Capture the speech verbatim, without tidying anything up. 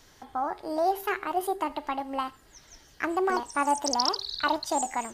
அப்போ லேசாக அரிசி தட்டுப்படும்ல, அந்த மாதிரி பதத்தில் அரைச்சி எடுக்கணும்.